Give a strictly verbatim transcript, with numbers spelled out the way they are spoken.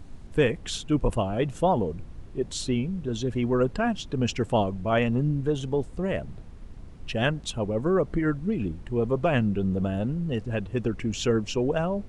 Fix, stupefied, followed. It seemed as if he were attached to Mister Fogg by an invisible thread. Chance, however, appeared really to have abandoned the man it had hitherto served so well,